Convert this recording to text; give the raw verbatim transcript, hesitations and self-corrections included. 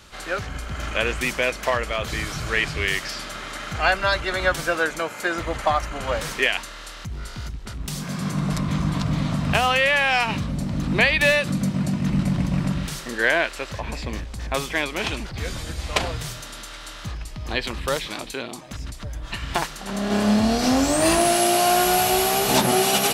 Yep. That is the best part about these race weeks. I'm not giving up until there's no physical possible way. Yeah. Hell yeah! Made it! Congrats, that's awesome. How's the transmission? Good, you're solid. Nice and fresh now too.